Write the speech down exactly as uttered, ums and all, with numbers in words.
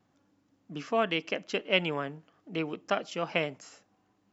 before they captured anyone they would touch your hands